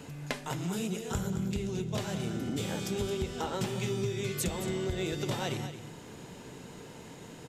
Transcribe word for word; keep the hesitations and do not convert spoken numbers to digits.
А мы не ангелы, парень, нет, мы не ангелы, темные твари.